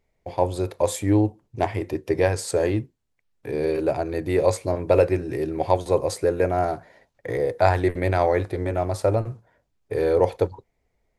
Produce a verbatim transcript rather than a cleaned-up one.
محافظة أسيوط ناحية اتجاه الصعيد. آه، لأن دي أصلا بلد ال- المحافظة الأصلية اللي أنا آه، أهلي منها وعيلتي منها مثلا. آه، رحت